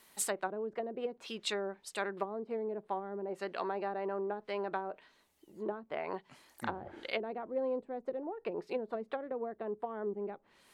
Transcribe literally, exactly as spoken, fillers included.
I thought I was going to be a teacher, started volunteering at a farm, and I said, oh my God, I know nothing about nothing. Uh, and I got really interested in working. You know, so I started to work on farms and got